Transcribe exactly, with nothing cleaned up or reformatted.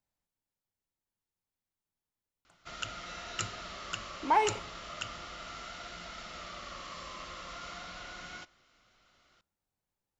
Mas...